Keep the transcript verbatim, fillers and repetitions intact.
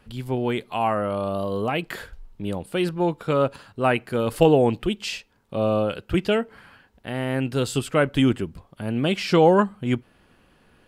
giveaway are uh, like me on Facebook, uh, like uh, follow on Twitch, uh, Twitter, and uh, subscribe to YouTube. And make sure you